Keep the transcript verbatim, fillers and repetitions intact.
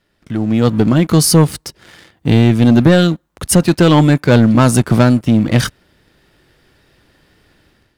לאומיות במייקרוסופט, ונדבר קצת יותר לעומק על מה זה קוונטים, איך